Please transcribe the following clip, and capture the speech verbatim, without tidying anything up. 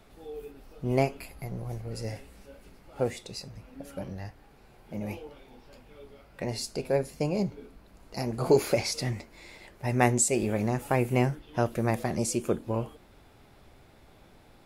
neck, and one was a post or something. I've forgotten now. Anyway, gonna stick everything in. And goal fest done by Man City right now, five nil, helping my fantasy football.